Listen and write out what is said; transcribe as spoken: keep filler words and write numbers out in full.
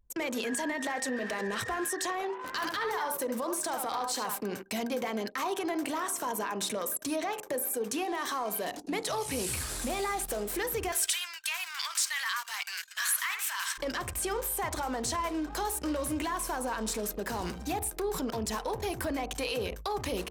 Mehr die Internetleitung mit deinen Nachbarn zu teilen? An alle aus den Wunstorfer Ortschaften gönnt ihr deinen eigenen Glasfaseranschluss direkt bis zu dir nach Hause. Mit O P I K. Mehr Leistung, flüssiger Streamen, Gamen und schneller Arbeiten. Mach's einfach. Im Aktionszeitraum entscheiden, kostenlosen Glasfaseranschluss bekommen. Jetzt buchen unter o p i k connect punkt d e. O P I K.